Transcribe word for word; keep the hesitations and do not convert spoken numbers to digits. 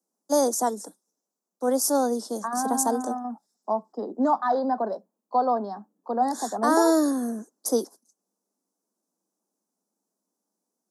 de Salto. Por eso dije, ah, ¿será Salto? Ok. No, ahí me acordé. Colonia. Colonia, Sacramento. Ah, sí.